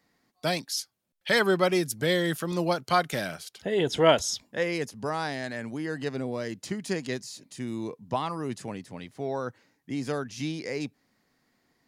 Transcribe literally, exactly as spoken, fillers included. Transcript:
Thanks. Hey, everybody, it's Barry from the What Podcast. Hey, it's Russ. Hey, it's Brian, and we are giving away two tickets to Bonnaroo twenty twenty-four. These are G A